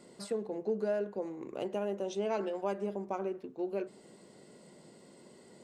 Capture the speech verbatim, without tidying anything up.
comme Google, comme Internet en général, mais on va dire, on parlait de Google